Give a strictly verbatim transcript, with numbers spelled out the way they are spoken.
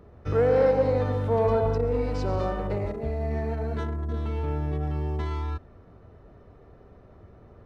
Praying for days on end.